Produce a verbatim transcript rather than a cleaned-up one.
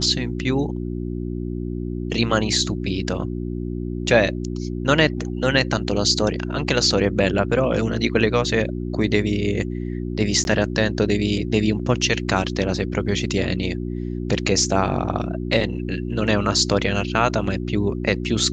passo in più rimani stupito. Cioè, non è, non è tanto la storia, anche la storia è bella, però è una di quelle cose a cui devi, devi stare attento, devi, devi un po' cercartela se proprio ci tieni, perché sta, è, non è una storia narrata, ma è più, è più